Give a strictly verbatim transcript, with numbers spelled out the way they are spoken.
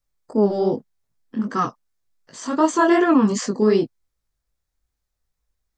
こう、なんか、探されるのにすごい